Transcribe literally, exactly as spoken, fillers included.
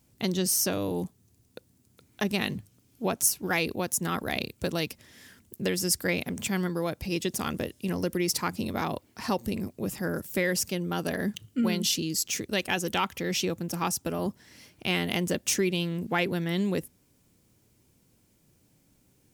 and just so, again, what's right, what's not right. But like, there's this great, I'm trying to remember what page it's on, but you know, Liberty's talking about helping with her fair-skinned mother mm-hmm. when she's tr- like, as a doctor, she opens a hospital and ends up treating white women with